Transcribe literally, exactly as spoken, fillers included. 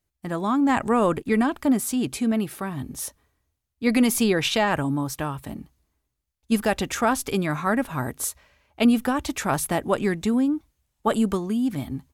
And along that road, you're not going to see too many friends. You're going to see your shadow most often. You've got to trust in your heart of hearts, and you've got to trust that what you're doing, what you believe in,